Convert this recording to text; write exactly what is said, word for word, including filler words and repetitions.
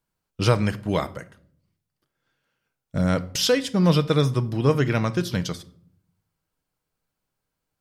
Żadnych pułapek. Przejdźmy może teraz do budowy gramatycznej czasu.